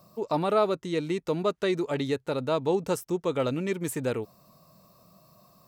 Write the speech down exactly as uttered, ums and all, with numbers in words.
ಅಮರಾವತಿಯಲ್ಲಿ ತೊಂಬತ್ತೈದು ಅಡಿ ಎತ್ತರದ ಬೌದ್ಧ ಸ್ತೂಪಗಳನ್ನು ನಿರ್ಮಿಸಿದರು.